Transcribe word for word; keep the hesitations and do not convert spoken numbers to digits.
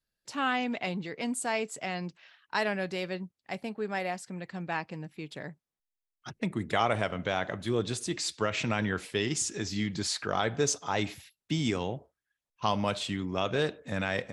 time and your insights. And I don't know, David, I think we might ask him to come back in the future. I think we got to have him back. Abdullah, just the expression on your face as you describe this, I feel how much you love it. And I,